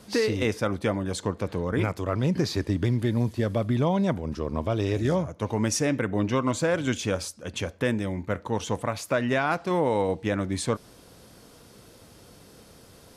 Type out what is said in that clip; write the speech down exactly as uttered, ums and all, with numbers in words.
Sì. E salutiamo gli ascoltatori. Naturalmente siete i benvenuti a Babilonia. Buongiorno Valerio. Esatto, come sempre, buongiorno Sergio. Ci, as- ci attende un percorso frastagliato, pieno di sorprese.